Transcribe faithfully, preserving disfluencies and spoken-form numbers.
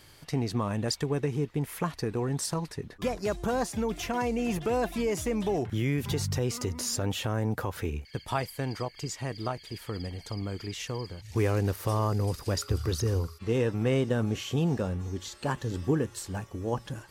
in his mind as to whether he had been flattered or insulted. Get your personal Chinese birth year symbol. You've just tasted sunshine coffee. The python dropped his head lightly for a minute on Mowgli's shoulder. We are in the far northwest of Brazil. They have made a machine gun which scatters bullets like water.